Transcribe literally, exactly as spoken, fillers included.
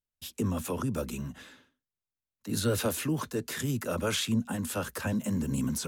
ich immer vorüberging. Dieser verfluchte Krieg aber schien einfach kein Ende nehmen zu